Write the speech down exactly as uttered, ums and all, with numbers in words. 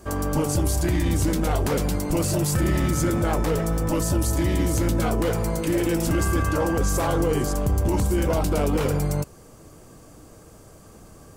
Put some steez in that whip, put some steez in that whip, put some steez in that whip. Get it twisted, throw it sideways, boost it off that lip.